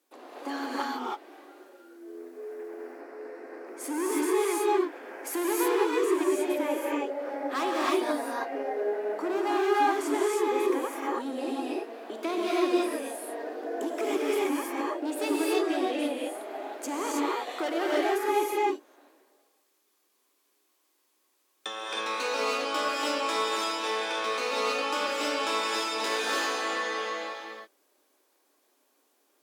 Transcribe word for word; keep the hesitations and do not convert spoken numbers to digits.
どうもすみません、そのまま見せてください。はいはい、どうぞ。これはフランスワインですか？いいえ、イタリアです。いくらですか？にせんごひゃくえんです。じゃあこれをください。